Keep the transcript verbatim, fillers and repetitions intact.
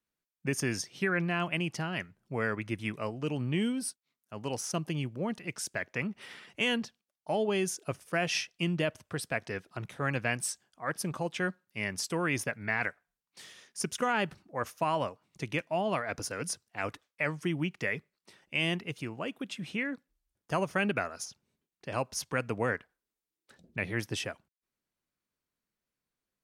This is Here and Now Anytime, where we give you a little news, a little something you weren't expecting, and always a fresh, in-depth perspective on current events, arts and culture, and stories that matter. Subscribe or follow to get all our episodes out every weekday. And if you like what you hear, tell a friend about us to help spread the word. Now here's the show.